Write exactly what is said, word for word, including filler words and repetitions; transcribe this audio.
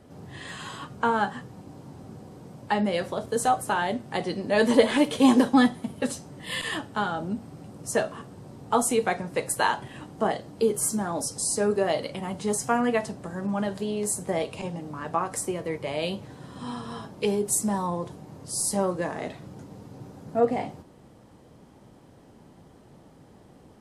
Uh, I may have left this outside. I didn't know that it had a candle in it. Um, so I'll see if I can fix that. But it smells so good, and I just finally got to burn one of these that came in my box the other day. It smelled so good. Okay.